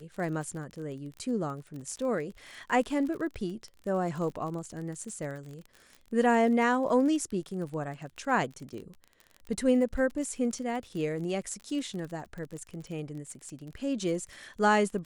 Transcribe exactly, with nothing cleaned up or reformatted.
for I must not delay you too long from the story, I can but repeat, though I hope almost unnecessarily, that I am now only speaking of what I have tried to do. Between the purpose hinted at here and the execution of that purpose contained in the succeeding pages lies the